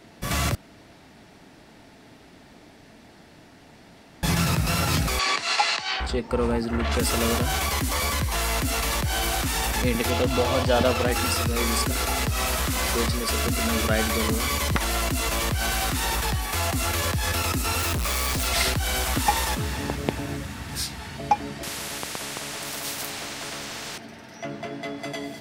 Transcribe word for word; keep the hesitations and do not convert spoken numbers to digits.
Check करो guys look कैसा लग रहा है। इंडिकेटर बहुत ज़्यादा ब्राइटनेस है गाइस इसका, सोच नहीं सकते कितना ब्राइट होगा।